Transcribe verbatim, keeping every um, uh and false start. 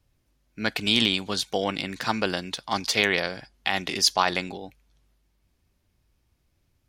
McNeely was born in Cumberland, Ontario and is bilingual.